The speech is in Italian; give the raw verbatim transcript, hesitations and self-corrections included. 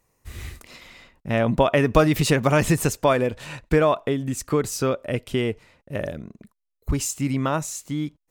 È un po', è un po' difficile parlare senza spoiler, però il discorso è che eh, questi rimasti